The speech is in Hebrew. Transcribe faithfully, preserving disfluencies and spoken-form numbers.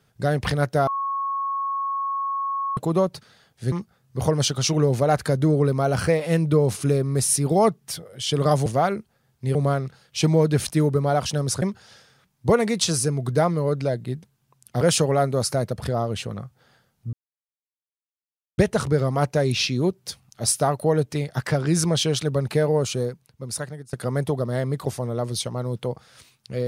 גם מבחינת הנקודות, ובכל מה שקשור להובלת כדור, למהלכי אנד-אוף, למסירות של רב הובל, ניר אומן, שמאוד הפתיעו במהלך שני המשחקים. בוא נגיד שזה מוקדם מאוד להגיד, הרי שאורלנדו עשתה את הבחירה הראשונה. בטח ברמת האישיות, הסטאר קואליטי, הקריזמה שיש לבנקרו, שבמשחק נגד סקרמנטו גם היה מיקרופון עליו, אז שמענו אותו